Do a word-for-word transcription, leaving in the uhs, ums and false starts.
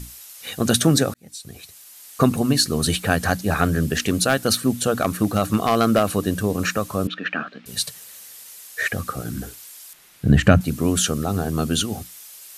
Und das tun sie auch jetzt nicht. Kompromisslosigkeit hat ihr Handeln bestimmt, seit das Flugzeug am Flughafen Arlanda vor den Toren Stockholms gestartet ist. Stockholm. Eine Stadt, die Bruce schon lange einmal besuchen